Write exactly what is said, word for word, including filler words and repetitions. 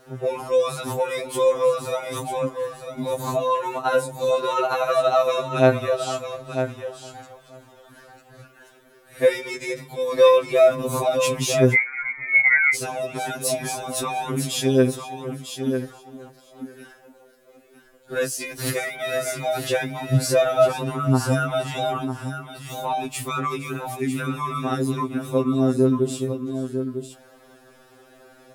روز فلین تو روز میخون گفت خانم از گودال عقل عقل برگشت هی میدید گودال گرد و خاک میشه زمان تیز و تار میشه رسید خیمه نگاه جنگ و پسر جانم همه جانم خاک فرا گرفته جانم از رو میخواد نازل بشه